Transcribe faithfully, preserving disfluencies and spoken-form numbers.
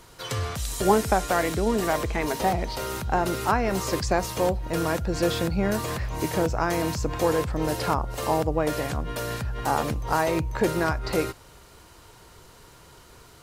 Once I started doing it, I became attached. Um, I am successful in my position here because I am supported from the top all the way down. Um, I could not take